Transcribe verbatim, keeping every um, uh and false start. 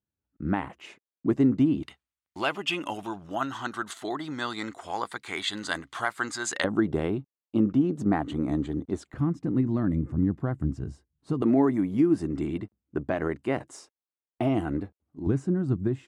Match with Indeed. Leveraging over one hundred forty million qualifications and preferences every day, Indeed's matching engine is constantly learning from your preferences. So the more you use Indeed, the better it gets. And listeners of this